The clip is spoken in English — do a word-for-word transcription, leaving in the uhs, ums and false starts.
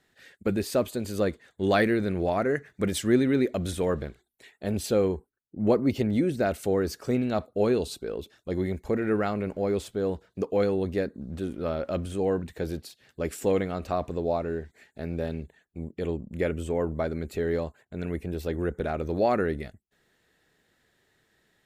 but this substance is like lighter than water, but it's really, really absorbent. And so what we can use that for is cleaning up oil spills. Like we can put it around an oil spill, the oil will get uh, absorbed because it's like floating on top of the water, and then it'll get absorbed by the material, and then we can just like rip it out of the water again.